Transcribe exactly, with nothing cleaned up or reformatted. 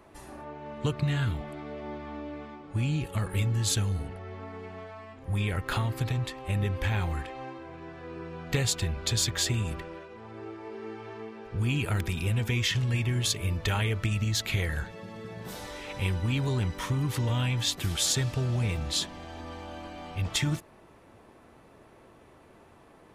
Look now. We are in the zone. We are confident and empowered, destined to succeed. We are the innovation leaders in diabetes care, and we will improve lives through simple wins. In two